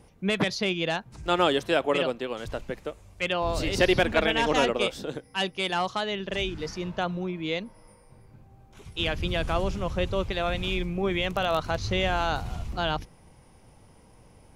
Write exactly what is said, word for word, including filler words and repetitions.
me perseguirá. No, no, yo estoy de acuerdo pero, contigo en este aspecto. Pero sin ser hipercarry ninguno de los que, dos. Al que la hoja del rey le sienta muy bien. Y al fin y al cabo es un objeto que le va a venir muy bien para bajarse a, a la